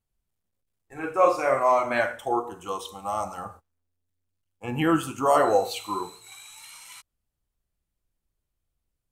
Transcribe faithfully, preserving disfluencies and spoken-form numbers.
And it does have an automatic torque adjustment on there. And here's the drywall screw.